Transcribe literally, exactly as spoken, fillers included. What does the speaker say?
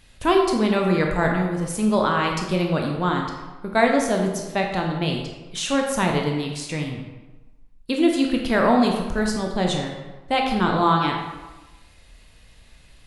Trying to win over your partner with a single eye to getting what you want, regardless of its effect on the mate, is short-sighted in the extreme. Even if you could care only for personal pleasure, that cannot long